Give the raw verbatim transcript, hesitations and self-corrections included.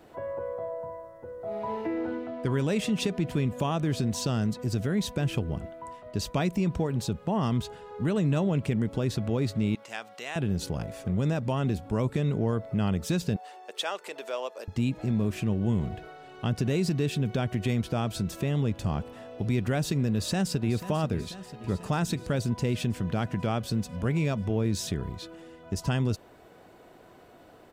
The relationship between fathers and sons is a very special one. Despite the importance of moms, really no one can replace a boy's need to have dad in his life. And when that bond is broken or non-existent, a child can develop a deep emotional wound. On today's edition of Doctor James Dobson's Family Talk, we'll be addressing the necessity of fathers through a classic presentation from Doctor Dobson's Bringing Up Boys series. His timeless